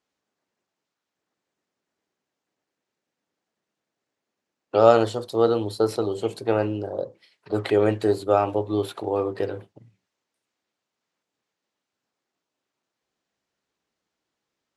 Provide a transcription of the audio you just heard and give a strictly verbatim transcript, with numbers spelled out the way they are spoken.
اه انا شفت برضه المسلسل، وشفت كمان دوكيومنتريز بقى عن بابلو اسكوبار وكده.